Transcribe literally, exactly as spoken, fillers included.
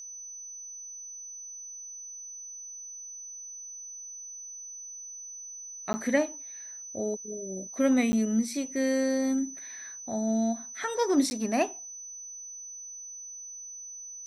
아, 그래? 어, 그러면 이 음식은, 어, 한국 음식이네?